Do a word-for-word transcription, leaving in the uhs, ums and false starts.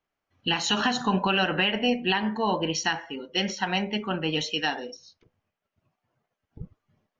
Las hojas con color verde, blanco o grisáceo, densamente con vellosidades.